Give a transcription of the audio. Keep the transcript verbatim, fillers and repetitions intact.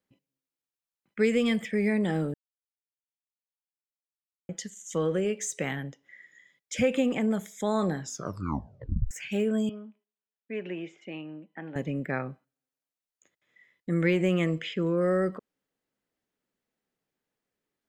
Breathing in through your nose to fully expand, taking in the fullness of you, exhaling, releasing, and letting go. And breathing in pure